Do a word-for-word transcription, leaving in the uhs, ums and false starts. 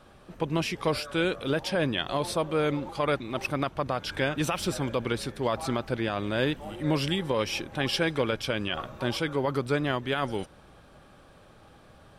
podnosi koszty leczenia. Osoby chore na przykład na padaczkę nie zawsze są w dobrej sytuacji materialnej i możliwość tańszego leczenia, tańszego łagodzenia objawów